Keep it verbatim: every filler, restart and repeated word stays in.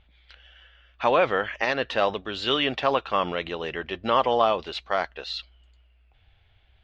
However, Anatel, the Brazilian telecom regulator, did not allow this practice.